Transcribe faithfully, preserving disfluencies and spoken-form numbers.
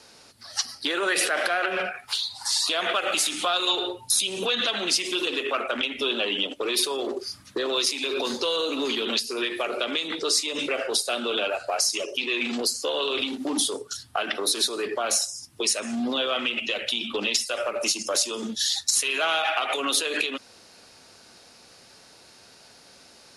Quiero destacar que han participado cincuenta municipios del departamento de Nariño. Por eso debo decirle con todo orgullo, nuestro departamento siempre apostándole a la paz. Y aquí le dimos todo el impulso al proceso de paz. Pues nuevamente aquí con esta participación se da a conocer que